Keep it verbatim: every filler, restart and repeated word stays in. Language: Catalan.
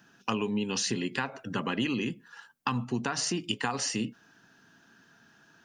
aluminosilicat de beril·li amb potassi i calci